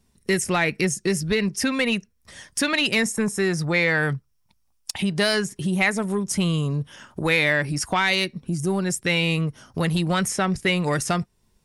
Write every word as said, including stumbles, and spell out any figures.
it's like it's it's been too many too many instances where he does he has a routine where he's quiet, he's doing his thing. When he wants something or something